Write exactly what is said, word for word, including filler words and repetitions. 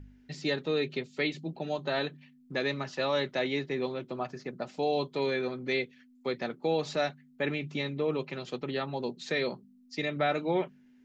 Es cierto de que Facebook como tal da demasiados detalles de dónde tomaste cierta foto, de dónde fue tal cosa, permitiendo lo que nosotros llamamos doxeo. Sin embargo,